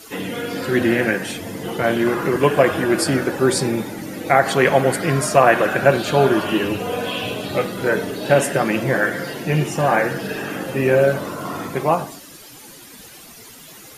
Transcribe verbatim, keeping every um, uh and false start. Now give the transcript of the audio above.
three D image, and you, it would look like you would see the person actually almost inside, like the head and shoulders view of the test dummy here, inside the, uh, the glass.